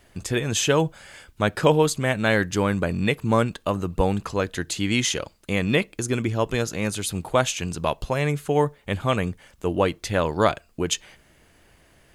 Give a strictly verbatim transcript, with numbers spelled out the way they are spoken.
And today on the show, my co-host Matt and I are joined by Nick Munt of the Bone Collector T V show. And Nick is going to be helping us answer some questions about planning for and hunting the whitetail rut, which